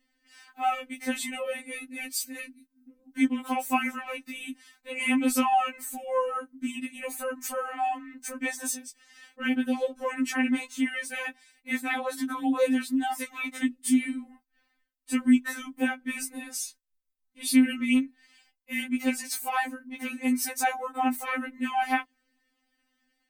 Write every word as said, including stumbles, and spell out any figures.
Uh, because, you know, it, it, it's it, people call Fiverr like the, the Amazon for being, you know, for, for, um, for businesses, right? But the whole point I'm trying to make here is that if that was to go away, there's nothing I could do to recoup that business. You see what I mean? And because it's Fiverr, because, and since I work on Fiverr, now I have